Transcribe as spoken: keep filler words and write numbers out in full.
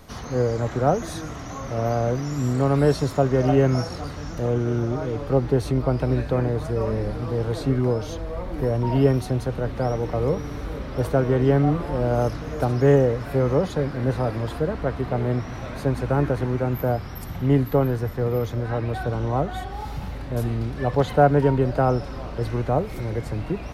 eh, naturals. Eh, no només estalviaríem el, el prop de cinquanta mil tones de, de residus que anirien sense tractar a l'abocador, estalviaríem eh, també C O dos emès a l'atmosfera, pràcticament cent setanta a vuitanta mil tones de C O dos emès a l'atmosfera anuals. Eh, l'aposta mediambiental és brutal en aquest sentit.